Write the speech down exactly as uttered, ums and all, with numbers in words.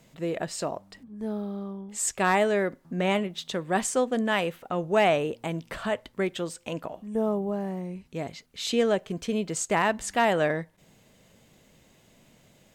the assault. No. Skylar managed to wrestle the knife away and cut Rachel's ankle. No way. Yes. Sheila continued to stab Skylar.